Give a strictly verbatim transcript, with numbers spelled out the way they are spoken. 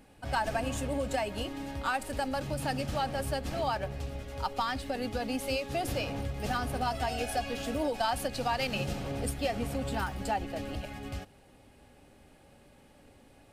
कार्यवाही शुरू हो जाएगी। आठ सितंबर को स्थगित हुआ था सत्र और अब पांच फरवरी से फिर से विधानसभा का ये सत्र शुरू होगा। सचिवालय ने इसकी अधिसूचना जारी कर दी है।